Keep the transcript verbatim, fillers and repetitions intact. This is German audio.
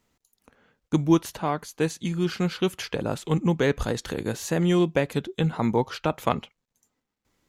Geburtstags des irischen Schriftstellers und Nobelpreisträgers Samuel Beckett in Hamburg stattfand.